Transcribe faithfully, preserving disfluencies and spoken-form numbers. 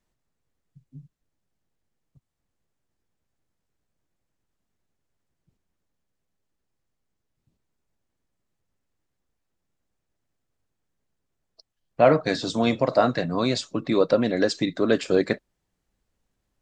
Claro que eso es muy importante, ¿no? Y eso cultiva también el espíritu, el hecho de que